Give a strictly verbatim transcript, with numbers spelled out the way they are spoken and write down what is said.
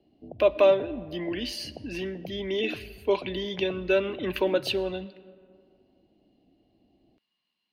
Papadimoulis sind die mir vorliegenden Informationen.